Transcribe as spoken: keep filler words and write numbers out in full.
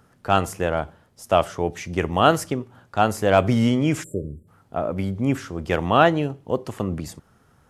канцлера, ставшего общегерманским, канцлера, объединившего, объединившего Германию, Отто фон Бисмарк.